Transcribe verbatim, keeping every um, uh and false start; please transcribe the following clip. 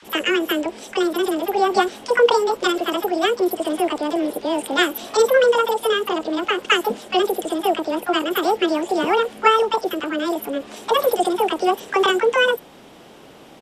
Está avanzando con la Agencia Nacional de Seguridad Vial, que comprende garantizar la seguridad en instituciones educativas del municipio de Dos Quebradas. En este momento las seleccionadas para la primera fase fueron las instituciones educativas Hogar Nazaret, María Auxiliadora, Guadalupe y Santa Juana del Estonal. Estas instituciones educativas contarán con todas las